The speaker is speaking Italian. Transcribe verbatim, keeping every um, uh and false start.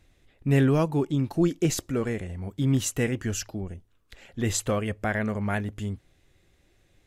nel luogo in cui esploreremo i misteri più oscuri, le storie paranormali più